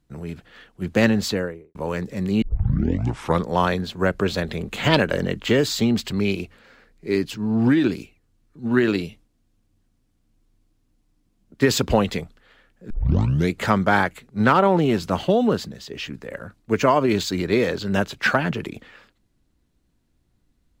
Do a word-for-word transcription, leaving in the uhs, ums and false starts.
And we've we've been in Sarajevo, and, and these are the front lines representing Canada. And it just seems to me it's really, really disappointing. They come back, not only is the homelessness issue there, which obviously it is, and that's a tragedy,